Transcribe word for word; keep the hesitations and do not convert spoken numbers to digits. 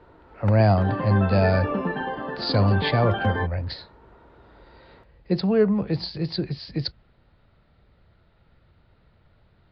around and uh, selling shower curtain rings. It's weird. It's it's it's it's.